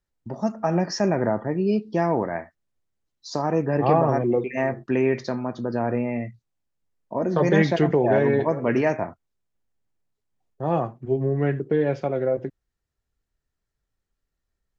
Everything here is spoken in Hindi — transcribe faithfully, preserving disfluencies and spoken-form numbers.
बहुत अलग सा लग रहा था कि ये क्या हो रहा है। सारे घर के हाँ बाहर मतलब निकले हैं, प्लेट चम्मच बजा रहे हैं, और सब बिना शर्म एकजुट हो के यार वो गए। बहुत बढ़िया था। हाँ वो मूवमेंट पे ऐसा लग रहा था